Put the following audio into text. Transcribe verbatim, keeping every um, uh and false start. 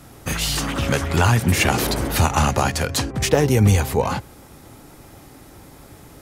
Mit Leidenschaft verarbeitet. Stell dir mehr vor.